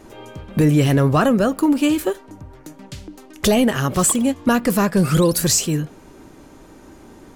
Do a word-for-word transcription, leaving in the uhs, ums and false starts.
Wil je hen een warm welkom geven? Kleine aanpassingen maken vaak een groot verschil.